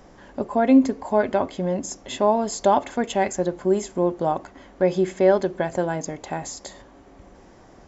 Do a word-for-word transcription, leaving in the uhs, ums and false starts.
According to court documents, Shaw was stopped for checks at a police roadblock where he failed a breathalyzer test.